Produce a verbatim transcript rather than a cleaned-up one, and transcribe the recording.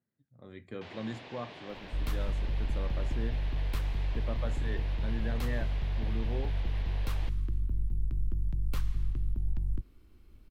Avec euh, plein d'espoir, tu vois, je me suis dit, ah, ça, peut-être ça va passer. C'est pas passé l'année dernière pour l'Euro.